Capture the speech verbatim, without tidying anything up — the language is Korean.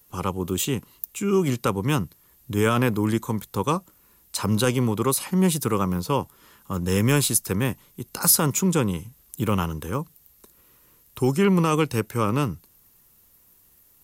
바라보듯이 쭉 읽다 보면 뇌 안의 논리 컴퓨터가 잠자기 모드로 살며시 들어가면서 내면 시스템에 이 따스한 충전이 일어나는데요. 독일 문학을 대표하는